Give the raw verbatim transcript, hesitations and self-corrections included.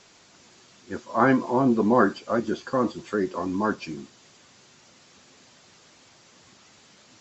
If I'm on the march, I just concentrate on marching.